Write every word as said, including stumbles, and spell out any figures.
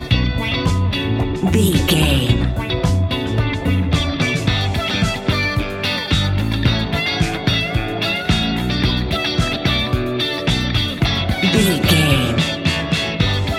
Big Game. Big Game.